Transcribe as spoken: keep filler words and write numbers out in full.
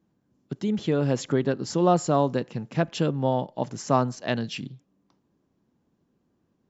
A team here has created a solar cell that can capture more of the sun's energy.